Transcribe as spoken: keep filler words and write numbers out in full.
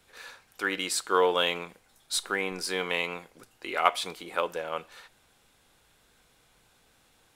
three D scrolling, screen zooming with the Option key held down.